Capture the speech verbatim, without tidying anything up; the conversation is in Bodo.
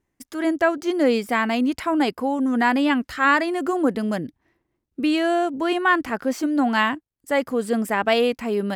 रेस्टुरेन्टआव दिनै जानायनि थावनायखौ नुनानै आं थारैनो गोमोदोंमोन। बेयो बै मानथाखोसिम नङा, जायखौ जों जाबाय थायोमोन!